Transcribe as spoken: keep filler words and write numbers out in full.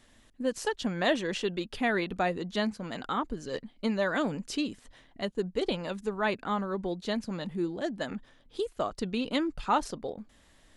that such a measure should be carried by the gentlemen opposite, in their own teeth, at the bidding of the right honourable gentleman who led them, he thought to be impossible.